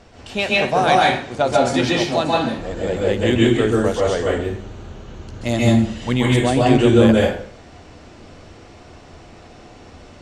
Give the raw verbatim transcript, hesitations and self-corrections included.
can't, can't provide without, without some additional funding. funding. They, they, they do get very frustrated. And, and when you, when you explain, explain to them that